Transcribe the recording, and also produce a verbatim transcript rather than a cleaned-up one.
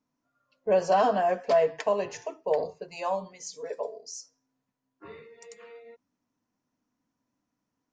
Razzano played college football for the Ole Miss Rebels.